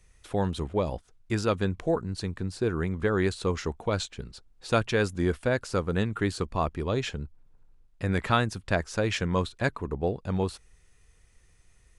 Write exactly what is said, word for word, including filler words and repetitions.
forms of wealth is of importance in considering various social questions, such as the effects of an increase of population and the kinds of taxation most equitable and most